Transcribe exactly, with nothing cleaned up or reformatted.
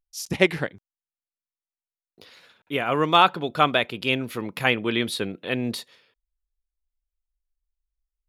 staggering. Yeah, a remarkable comeback again from Kane Williamson. And